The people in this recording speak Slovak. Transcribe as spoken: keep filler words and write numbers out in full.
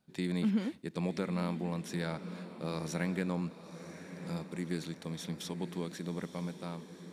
Mm-hmm. Je to moderná ambulancia uh, s rentgenom. Uh, priviezli to, myslím, v sobotu, ak si dobre pamätám.